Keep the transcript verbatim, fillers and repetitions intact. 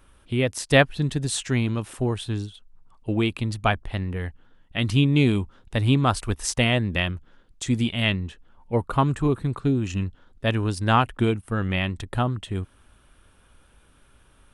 He had stepped into the stream of forces awakened by Pender, and he knew that he must withstand them to the end, or come to a conclusion that it was not good for a man to come to.